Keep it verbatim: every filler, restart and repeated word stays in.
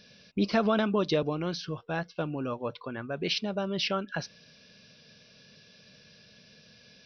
می توانم با جوانان صحبت و ملاقات کنم و بشنومشان از